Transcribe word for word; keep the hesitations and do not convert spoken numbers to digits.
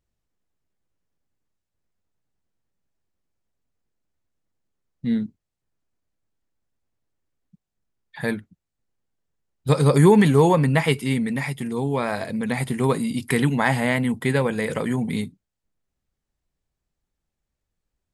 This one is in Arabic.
امم. حلو. ر- رأيهم اللي هو من ناحية ايه، من ناحية اللي هو من ناحية اللي هو يتكلموا معاها يعني وكده، ولا رأيهم ايه؟